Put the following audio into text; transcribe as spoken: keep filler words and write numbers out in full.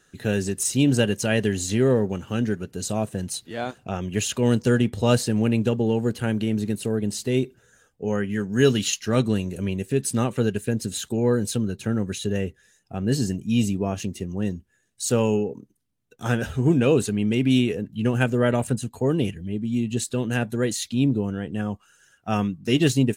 because it seems that it's either zero or one hundred with this offense. Yeah. Um, you're scoring thirty plus and winning double overtime games against Oregon State, or you're really struggling. I mean, if it's not for the defensive score and some of the turnovers today, um, this is an easy Washington win. So uh, who knows? I mean, maybe you don't have the right offensive coordinator. Maybe you just don't have the right scheme going right now. Um, they just need to